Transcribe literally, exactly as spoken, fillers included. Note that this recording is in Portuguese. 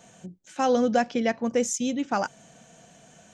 falando daquele acontecido e fala